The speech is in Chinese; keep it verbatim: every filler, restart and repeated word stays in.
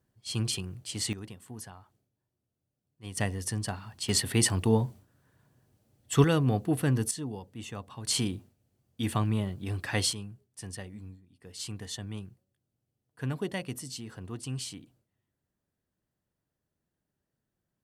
心情其实有点复杂，内在的挣扎其实非常多。除了某部分的自我必须要抛弃，一方面也很开心，正在孕育一个新的生命，可能会带给自己很多惊喜。